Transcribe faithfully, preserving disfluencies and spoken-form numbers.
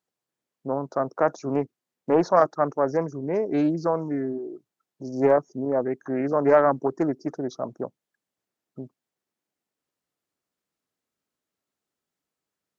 Non, trente-quatre journées. Mais ils sont à la trente-troisième journée et ils ont euh, déjà fini avec, euh, ils ont déjà remporté le titre de champion.